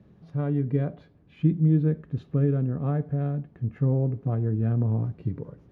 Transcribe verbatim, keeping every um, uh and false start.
It's how you get sheet music displayed on your iPad, controlled by your Yamaha keyboard.